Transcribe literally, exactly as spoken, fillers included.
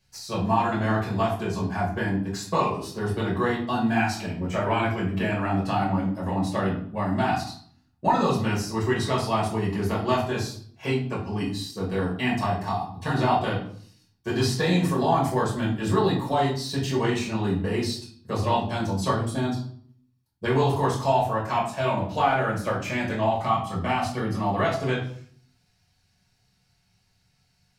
of modern American leftism have been exposed. There's been a great unmasking, which ironically began around the time when everyone started wearing masks. One of those myths, which we discussed last week, is that leftists hate the police, that they're anti-cop. It turns out that the disdain for law enforcement is really quite situationally based because it all depends on circumstance. They will, of course, call for a cop's head on a platter and start chanting all cops are bastards and all the rest of it.